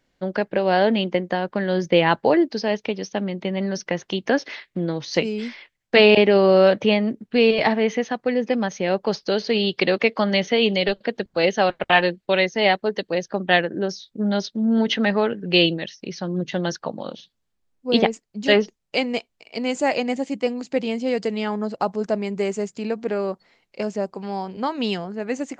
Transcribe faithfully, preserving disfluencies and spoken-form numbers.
Nunca he probado ni he intentado con los de Apple. Tú sabes que ellos también tienen los casquitos. No sé. Sí. Pero tien- pe- a veces Apple es demasiado costoso y creo que con ese dinero que te puedes ahorrar por ese Apple te puedes comprar los unos mucho mejor gamers y son mucho más cómodos. Y ya. Pues yo t- Entonces, en, e- en esa, en esa sí tengo experiencia, yo tenía unos Apple también de ese estilo, pero, eh, o sea, como no mío, ¿sabes? Así